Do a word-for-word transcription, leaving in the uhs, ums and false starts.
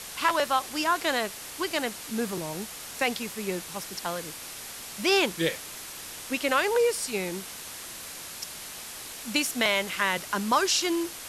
However, we are going to, we're going to move along. Thank you for your hospitality. Then yeah. we can only assume this man had emotion